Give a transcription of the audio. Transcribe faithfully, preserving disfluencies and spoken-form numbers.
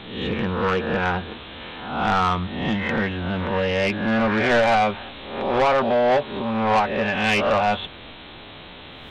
anything like that. Um, encourages them to lay eggs. And then over here I have a water bowl. When we're locked in at night, they'll have